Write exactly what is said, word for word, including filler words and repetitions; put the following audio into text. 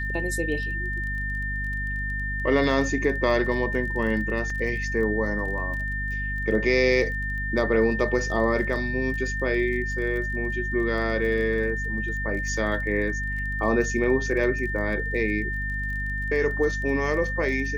planes de viaje? Hola Nancy, ¿qué tal? ¿Cómo te encuentras? Este, bueno, wow. Creo que la pregunta pues abarca muchos países, muchos lugares, muchos paisajes, a donde sí me gustaría visitar e ir. Pero pues uno de los países